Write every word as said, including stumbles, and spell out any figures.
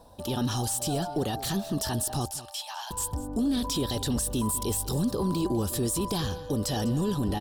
mit Ihrem Haustier oder Krankentransport zum Tierarzt. UNA Tierrettungsdienst ist rund um die Uhr für Sie da. Unter null